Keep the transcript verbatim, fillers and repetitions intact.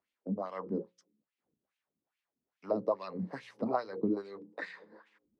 يا نهار أبيض! لأ طبعًا استحالة كل اليوم.